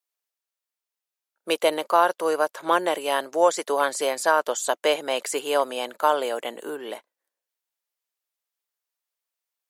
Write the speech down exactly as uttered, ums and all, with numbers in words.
Miten ne kaartuivat mannerjään vuosituhansien saatossa pehmeiksi hiomien kallioiden ylle.